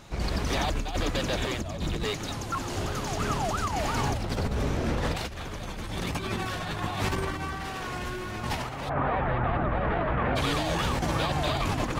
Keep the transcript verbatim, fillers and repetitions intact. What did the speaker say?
Wir haben Nabelbänder für ihn ausgelegt. Bleibt da!